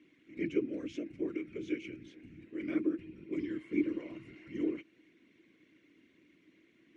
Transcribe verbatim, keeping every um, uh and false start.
into more supportive positions. Remember, when your feet are off, your